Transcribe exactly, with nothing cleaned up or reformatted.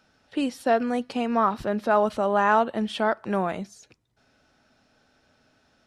piece suddenly came off and fell with a loud and sharp noise.